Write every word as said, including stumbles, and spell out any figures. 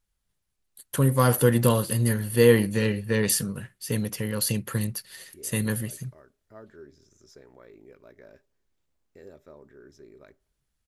twenty-five, thirty dollars and they're very, very, very similar. Same material, same print, Yeah, same like everything. our our jerseys is the same way. You can get like a N F L jersey, like